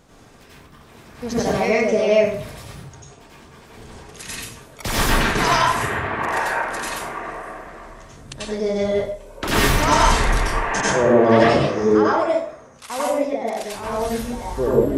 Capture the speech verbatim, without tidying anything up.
Nuestra amiga que... I would have, I would have hit that. I would have hit that.